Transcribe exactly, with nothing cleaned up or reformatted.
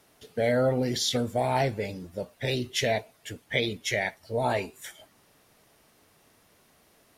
Barely surviving the paycheck to paycheck life.